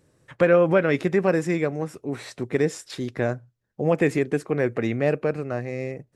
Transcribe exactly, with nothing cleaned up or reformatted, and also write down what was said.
Pero bueno, ¿y qué te parece, digamos, uf, tú que eres chica, ¿cómo te sientes con el primer personaje